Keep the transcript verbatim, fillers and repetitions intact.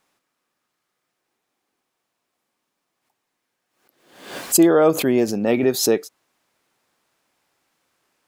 zero, three is a negative six.